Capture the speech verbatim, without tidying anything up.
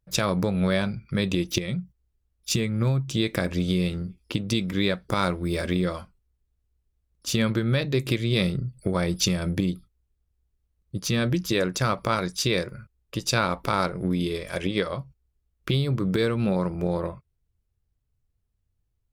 cawa bongwen me dieceng, ceng nongo tye ka ryeny ki digri apar wi aryo. Ceng obi medde ki ryeny wa i ceng abic. I ceng abicel cawa apar acel ki cawa apar wiye aryo, piny obi bedo muru muru.